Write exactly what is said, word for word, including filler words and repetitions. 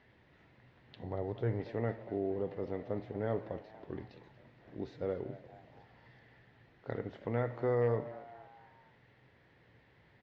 Ho mai avuto emisiune cu reprezentanții unui alt partid politic, U S R-ul, care îmi spunea că